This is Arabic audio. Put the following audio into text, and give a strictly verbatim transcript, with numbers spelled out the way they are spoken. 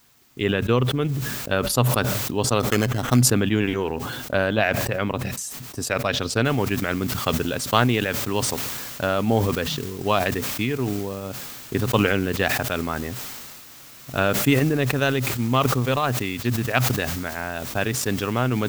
الى دورتموند بصفقه وصلت قيمتها خمسة مليون يورو. لاعب عمره تحت تسعة عشر سنه، موجود مع المنتخب الاسباني، يلعب في الوسط، موهبه واعده كثير ويتطلعون لنجاحها في المانيا. في عندنا كذلك ماركو فيراتي، جدد عقده مع باريس سان جيرمان